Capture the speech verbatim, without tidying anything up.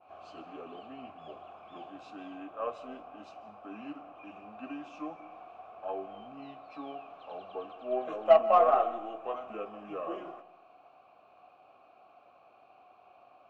sería lo mismo. Lo que se hace es impedir el ingreso a un nicho, a un balcón, está a un lugar para, de anullado.